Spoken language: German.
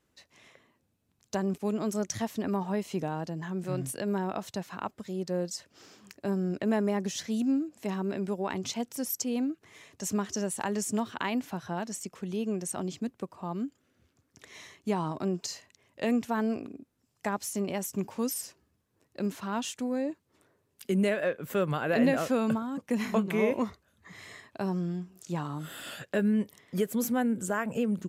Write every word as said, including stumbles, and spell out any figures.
Dann wurden unsere Treffen immer häufiger. Dann haben wir mhm. uns immer öfter verabredet, ähm, immer mehr geschrieben. Wir haben im Büro ein Chatsystem. Das machte das alles noch einfacher, dass die Kollegen das auch nicht mitbekommen. Ja, und irgendwann gab es den ersten Kuss im Fahrstuhl. In der äh, Firma? Oder in, in der Firma, genau. Okay. Ähm, ja. Ähm, jetzt muss man sagen, eben, du